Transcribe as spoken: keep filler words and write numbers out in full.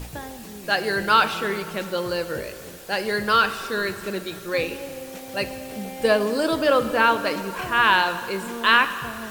that you're not sure you can deliver it, that you're not sure it's going to be great. Like, the little bit of doubt that you have is act